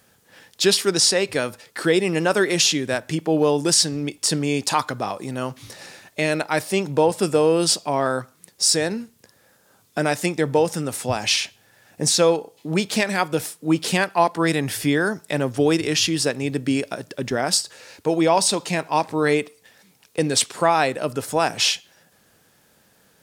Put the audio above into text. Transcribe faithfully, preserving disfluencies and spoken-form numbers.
just for the sake of creating another issue that people will listen to me talk about, you know? And I think both of those are sin, and I think they're both in the flesh. And so we can't have the we can't operate in fear and avoid issues that need to be addressed, but we also can't operate in this pride of the flesh.